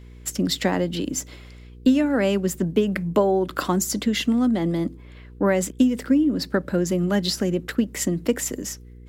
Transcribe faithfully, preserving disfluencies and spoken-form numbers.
strategies. E R A was the big, bold constitutional amendment, whereas Edith Green was proposing legislative tweaks and fixes.